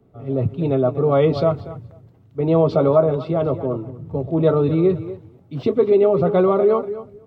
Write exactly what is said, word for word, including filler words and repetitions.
en la esquina, en la proa esa, veníamos al hogar de ancianos con, con Julia Rodríguez, y siempre que veníamos acá al barrio,